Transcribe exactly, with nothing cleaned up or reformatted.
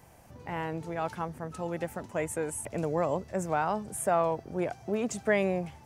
And we all come from totally different places in the world as well. So we, we each bring